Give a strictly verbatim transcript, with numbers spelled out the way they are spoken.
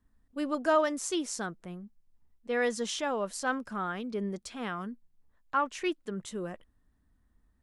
We will go and see something. There is a show of some kind in the town. I'll treat them to it.